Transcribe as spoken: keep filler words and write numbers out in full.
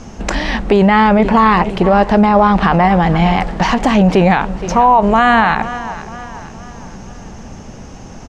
ปีหน้าไม่พลาดคิดว่าถ้าแม่ว่างพาแม่มาแน่ประทับใจจริงๆค่ะชอบมาก